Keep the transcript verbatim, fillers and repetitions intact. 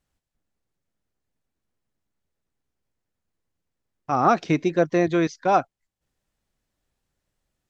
हाँ खेती करते हैं जो इसका।